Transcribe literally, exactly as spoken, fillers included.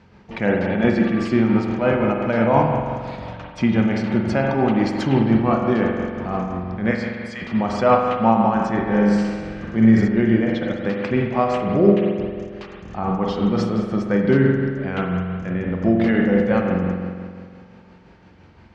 Okay, and as you can see in this play, when I play it on, T J makes a good tackle, and there's two of them right there. Um, and as you can see for myself, my mindset is when there's an early latcher, if they clean past the ball, um, which in this instance they do, um, and then the ball carrier goes down and